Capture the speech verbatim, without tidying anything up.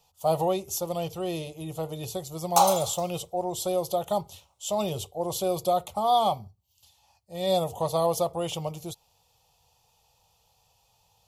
five oh eight, seven nine three, eight five eight six. Visit my line at Sonia's Auto Sales dot com. Sonia's Auto Sales dot com. And, of course, hours operation Monday through